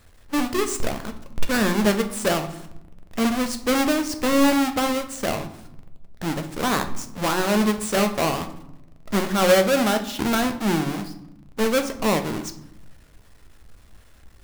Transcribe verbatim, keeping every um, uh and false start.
Her distaff turned of itself, and her spindle span by itself, and the flax wound itself off, and however much she might use, there was always